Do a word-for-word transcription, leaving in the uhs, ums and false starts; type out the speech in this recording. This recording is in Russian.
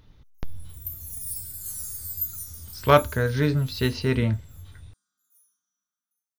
Сладкая жизнь все серии.